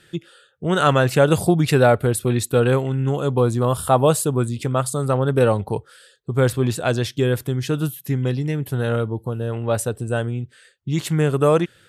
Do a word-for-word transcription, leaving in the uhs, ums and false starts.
اون عملکرد خوبی که در پرسپولیس داره، اون نوع بازی و اون خواص بازی که مخصوصا زمان برانکو تو پرسپولیس ازش گرفته میشد و تو تیم ملی نمیتونه ارائه بکنه اون وسط زمین، یک مقداری